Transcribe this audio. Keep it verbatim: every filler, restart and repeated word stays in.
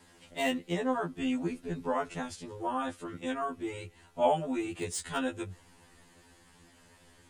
And N R B, we've been broadcasting live from N R B all week. It's kind of the